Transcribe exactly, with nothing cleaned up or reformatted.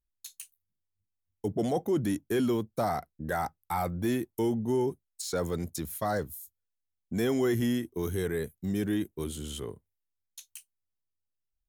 Okpomọkụ dị elu taa ga-adị ogo seventy-five na-enweghị ohere mmiri ozuzo.